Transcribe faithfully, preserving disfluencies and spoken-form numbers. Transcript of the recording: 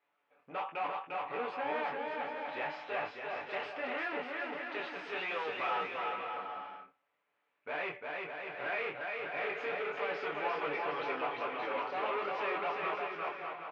Knock, knock, knock, who's there? Jester, Jester who? Just a silly old man. Hey, hey, hey, hey, hey, hey, it's in the price of one when it comes to knock, knock jokes. I would say knock, knock, knock, knock.